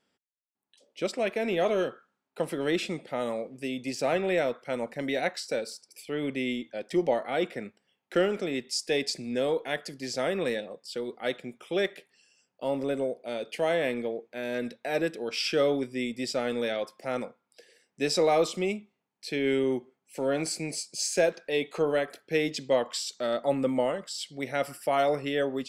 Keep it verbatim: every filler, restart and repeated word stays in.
Just like any other configuration panel, the design layout panel can be accessed through the uh, toolbar icon. Currently it states no active design layout, so I can click on the little uh, triangle and edit or show the design layout panel. This allows me to, for instance, set a correct page box uh, on the marks. We have a file here which